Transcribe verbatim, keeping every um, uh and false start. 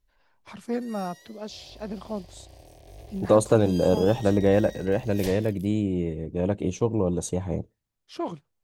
حرفيا ما بتبقاش قادر خالص ان انت حد اصلا ال- الرحله خالص. اللي جايه لك الرحله اللي جايه لك دي جايه لك ايه، شغل ولا سياحه يعني؟ شغل.